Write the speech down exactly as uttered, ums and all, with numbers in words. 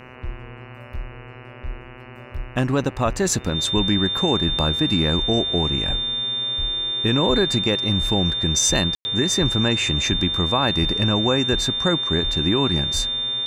and where the participants will be recorded by video or audio. In order to get informed consent, this information should be provided in a way that's appropriate to the audience.